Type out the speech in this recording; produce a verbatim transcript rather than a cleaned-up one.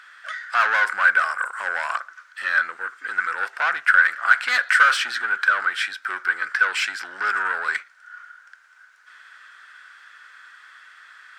I love my daughter a lot, and we're in the middle of potty training. I can't trust she's going to tell me she's pooping until she's literally